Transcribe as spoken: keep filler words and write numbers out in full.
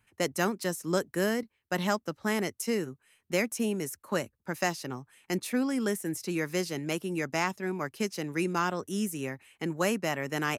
that don't just look good, but help the planet too. Their team is quick, professional, and truly listens to your vision, making your bathroom or kitchen remodel easier and way better than I